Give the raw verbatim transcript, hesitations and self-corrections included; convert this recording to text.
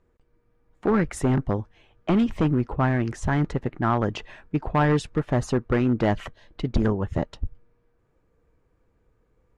For example, anything requiring scientific knowledge requires Professor Brain Death to deal with it.